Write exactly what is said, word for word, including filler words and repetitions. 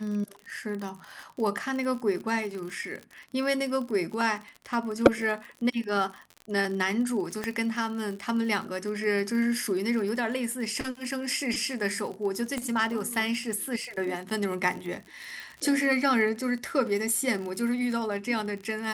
嗯，是的，我看那个鬼怪就是因为那个鬼怪，他不就是那个那男主就是跟他们他们两个就是就是属于那种有点类似生生世世的守护，就最起码得有三世四世的缘分那种感觉，就是让人就是特别的羡慕，就是遇到了这样的真爱。